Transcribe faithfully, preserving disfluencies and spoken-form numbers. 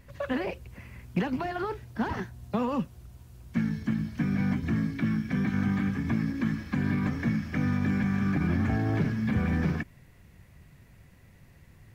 Dali, ginagbay lang, ha? Oo.